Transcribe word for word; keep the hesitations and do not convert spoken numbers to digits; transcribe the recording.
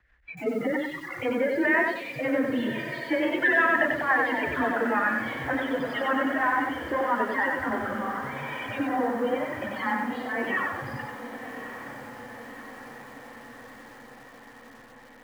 In this, in this match, it will be Shady Crown, the Fire-type Pokemon, versus Tornadus, the Water-type Pokemon. Who will win and have me start out?